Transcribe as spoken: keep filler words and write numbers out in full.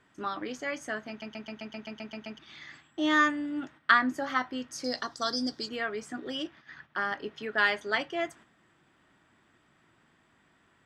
small research. So thank you, thank you, thank you, thank you, thank you. And I'm so happy to uploading the video recently. Uh, if you guys like it,